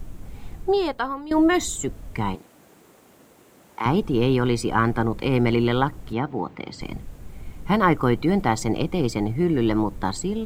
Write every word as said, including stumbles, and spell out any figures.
Mie tahon miun mössykkäin. Äiti ei olisi antanut Eemelille lakkia vuoteeseen. Hän aikoi työntää sen eteisen hyllylle, mutta silti